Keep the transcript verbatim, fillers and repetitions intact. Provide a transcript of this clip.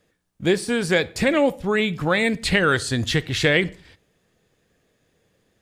This is at ten oh three Grand Terrace in Chickasha.